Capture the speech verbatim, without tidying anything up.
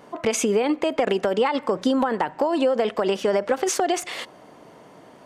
presidente territorial Coquimbo Andacollo del Colegio de Profesores,